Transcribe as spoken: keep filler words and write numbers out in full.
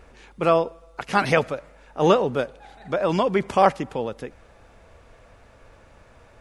But I'll, I can't help it, a little bit. But it'll not be party politics.